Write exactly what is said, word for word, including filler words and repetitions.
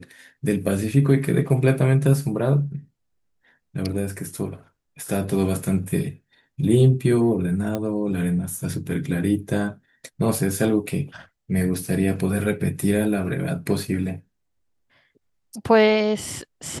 del Pacífico y quedé completamente asombrado. La verdad es que esto está todo bastante limpio, ordenado, la arena está súper clarita. No sé, es algo que me gustaría poder repetir a la brevedad posible. Pues